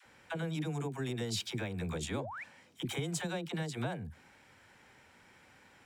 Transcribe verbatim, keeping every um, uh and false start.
하는 이름으로 불리는 시기가 있는 거죠. 이 개인차가 있긴 하지만